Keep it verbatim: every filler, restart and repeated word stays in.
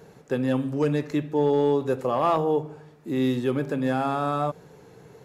tenía un buen equipo de trabajo y yo me tenía